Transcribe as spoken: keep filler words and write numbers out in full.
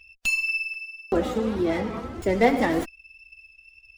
我书言简单讲一下。